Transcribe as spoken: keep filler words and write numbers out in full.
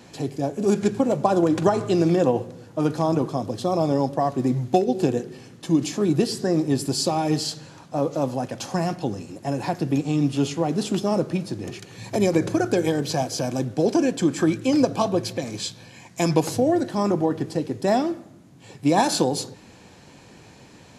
take that. They put it up, by the way, right in the middle of the condo complex, not on their own property. They bolted it to a tree. This thing is the size of, of like a trampoline, and it had to be aimed just right. This was not a pizza dish. And, you know, they put up their Arabsat satellite, bolted it to a tree in the public space, and before the condo board could take it down, the assholes